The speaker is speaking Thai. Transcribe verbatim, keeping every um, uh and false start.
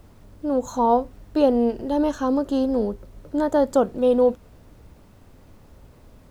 หนูขอเปลี่ยนได้ไหมคะเมื่อกี้หนูน่าจะจดเมนู